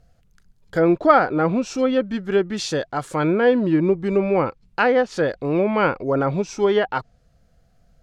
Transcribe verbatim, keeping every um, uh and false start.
Kanko a n'ahosuo yɛ bibire bi hyɛ afannan mmienu binom a ayɛ sɛ nwoma a wɔn ahosuo yɛ